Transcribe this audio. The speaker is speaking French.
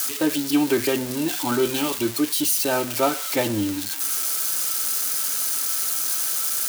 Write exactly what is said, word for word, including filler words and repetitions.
Pavillon de Ganin en l'honneur de Bodhisattva Ganin.